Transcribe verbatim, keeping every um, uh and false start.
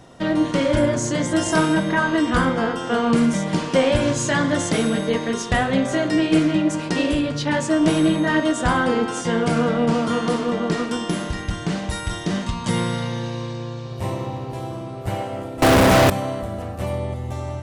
And this is the song of common homophones. They sound the same with different spellings and meanings. Each has a meaning that is all its own.